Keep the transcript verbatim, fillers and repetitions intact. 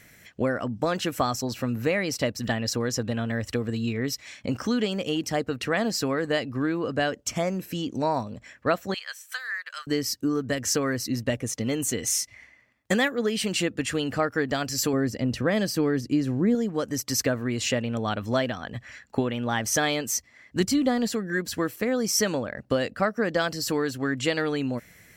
where a bunch of fossils from various types of dinosaurs have been unearthed over the years, including a type of tyrannosaur that grew about ten feet long, roughly a third of this Ulebegsaurus uzbekistanensis. And that relationship between Carcharodontosaurs and tyrannosaurs is really what this discovery is shedding a lot of light on. Quoting Live Science, "The two dinosaur groups were fairly similar, but Carcharodontosaurs were generally more